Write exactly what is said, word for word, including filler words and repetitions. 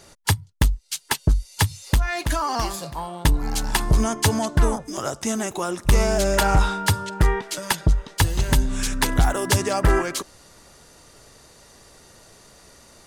Una como tú no la tiene cualquiera. Qué raro déjà vu.